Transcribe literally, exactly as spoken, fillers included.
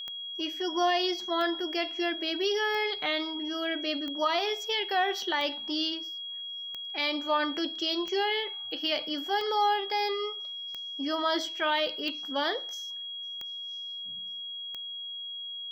If you guys want to get your baby girl and your baby boy's haircuts like these and want to change your hair even more, then you must try it once.